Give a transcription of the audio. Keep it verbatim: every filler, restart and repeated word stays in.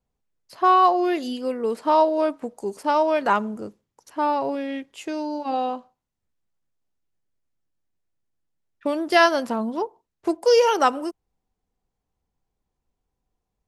사월 이글루, 사월 북극, 사월 남극, 사월 추워. 존재하는 장소? 북극이랑 남극